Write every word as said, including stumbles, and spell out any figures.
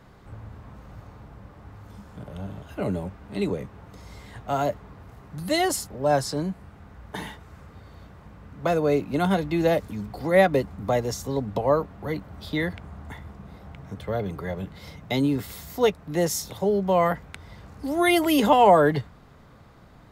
Uh, I don't know. Anyway, uh, this lesson, by the way, you know how to do that? You grab it by this little bar right here. That's where I've been grabbing it. And you flick this whole bar really hard